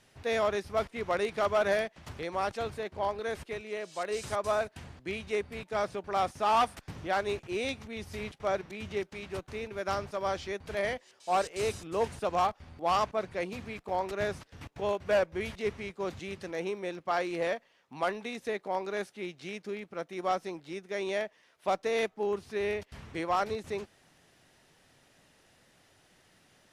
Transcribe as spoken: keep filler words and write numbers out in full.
और इस वक्त की बड़ी खबर है, हिमाचल से कांग्रेस के लिए बड़ी खबर, बीजेपी का सुपड़ा साफ, यानी एक भी सीट पर बीजेपी जो तीन विधानसभा क्षेत्र है और एक लोकसभा, वहां पर कहीं भी कांग्रेस को बीजेपी को जीत नहीं मिल पाई है। मंडी से कांग्रेस की जीत हुई, प्रतिभा सिंह जीत गई हैं। फतेहपुर से भिवानी सिंह